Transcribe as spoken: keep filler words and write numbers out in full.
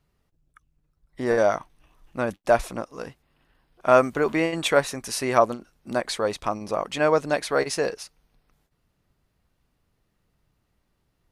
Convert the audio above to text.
Yeah, no, definitely. Um, but it'll be interesting to see how the next race pans out. Do you know where the next race is?